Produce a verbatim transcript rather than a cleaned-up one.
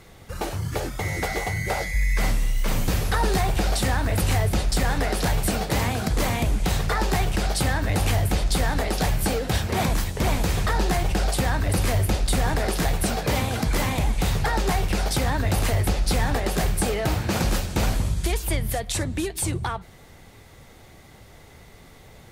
Tribute to our